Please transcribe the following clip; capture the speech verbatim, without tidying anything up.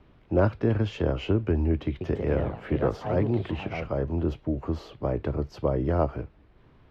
Nach der Recherche benötigte er für das eigentliche Schreiben des Buches weitere zwei Jahre.